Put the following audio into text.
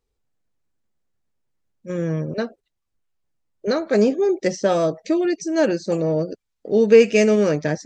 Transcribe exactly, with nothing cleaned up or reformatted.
うん。な、なんか日本ってさ、強烈なるその、欧米系のものに対す